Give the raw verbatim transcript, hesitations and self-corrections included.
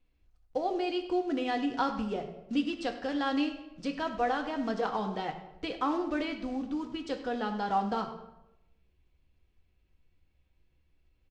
ओह् मेरी घूमने आह्ली हाबी ऐ, मिगी चक्कर लाने जेह्का बड़ा गै मजा औंदा ऐ ते अ'ऊं बड़े दूर दूर बी चक्कर लांदा रौंह्दा।